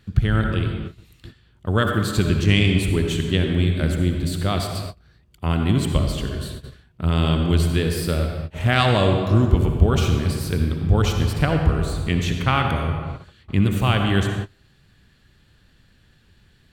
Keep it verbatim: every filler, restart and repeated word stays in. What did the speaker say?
apparently a reference to the Janes, which again, we as we've discussed on Newsbusters, um, was this uh, hallowed group of abortionists and abortionist helpers in Chicago in the five years